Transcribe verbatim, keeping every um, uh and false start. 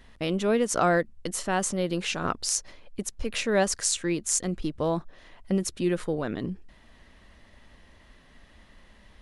I enjoyed its art, its fascinating shops, its picturesque streets and people, and its beautiful women.